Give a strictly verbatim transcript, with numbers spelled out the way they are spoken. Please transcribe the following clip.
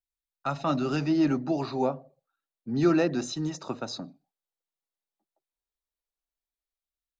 Afin de réveiller le bourgeois, miaulait de sinistre façon.